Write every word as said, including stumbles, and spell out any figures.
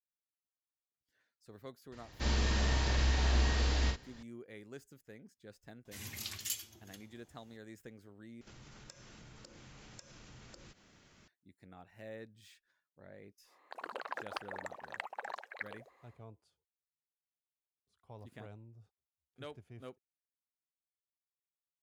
So for folks who are not, I'll give you a list of things, just ten things, and I need you to tell me, are these things real? You cannot hedge, right? Just really not real. Ready? I can't. Let's call a you friend. Nope, nope.